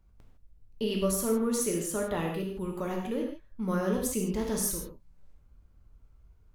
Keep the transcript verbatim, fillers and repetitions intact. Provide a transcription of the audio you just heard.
এই বছৰ মোৰ ছেলছৰ টাৰ্গেট পূৰ কৰাক লৈ মই অলপ চিন্তাত আছোঁ।